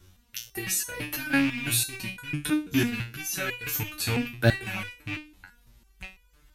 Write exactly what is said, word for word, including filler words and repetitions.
Des Weiteren müssen die Güter ihre bisherige Funktion beibehalten.